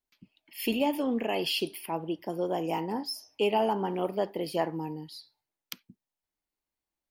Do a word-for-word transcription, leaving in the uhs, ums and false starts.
Filla d'un reeixit fabricador de llanes, era la menor de tres germanes.